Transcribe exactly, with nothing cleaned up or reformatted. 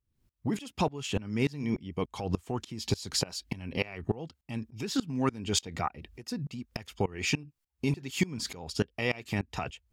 We've just published an amazing new ebook called The Four Keys to Success in an A I World, and this is more than just a guide. It's a deep exploration into the human skills that A I can't touch